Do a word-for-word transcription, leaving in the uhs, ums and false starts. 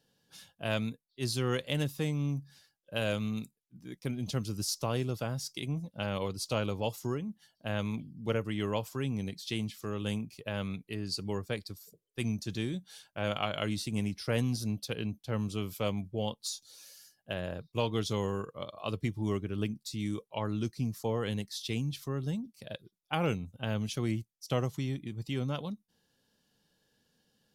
Um, is there anything um, in terms of the style of asking uh, or the style of offering, um, whatever you're offering in exchange for a link um, is a more effective thing to do? Uh, are, are you seeing any trends in, t- in terms of um, what uh, bloggers or uh, other people who are going to link to you are looking for in exchange for a link? Uh, Aaron, um, shall we start off with you, with you on that one?